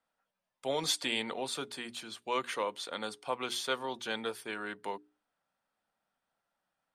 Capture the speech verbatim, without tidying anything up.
Bornstein also teaches workshops and has published several gender theory books.